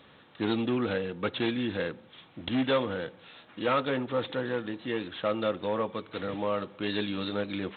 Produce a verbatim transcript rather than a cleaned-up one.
किरंदुल है, बचेली है, गीदम है। यहाँ का इंफ्रास्ट्रक्चर देखिए, शानदार गौरव पथ का निर्माण, पेयजल योजना के लिए